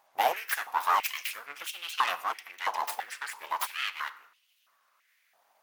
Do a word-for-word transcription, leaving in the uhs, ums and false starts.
Bowden zog bereits als Jugendliche nach Hollywood, um dort als Filmschauspieler zu arbeiten.